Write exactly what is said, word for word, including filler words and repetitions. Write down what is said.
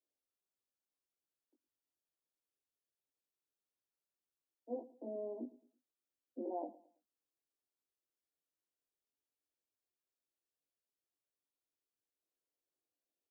Mm, mm, no.